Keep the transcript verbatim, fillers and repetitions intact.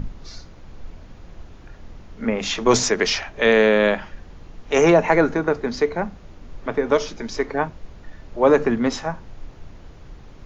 ماشي بص يا باشا، آه، ايه هي الحاجة اللي تقدر تمسكها ما تقدرش تمسكها ولا تلمسها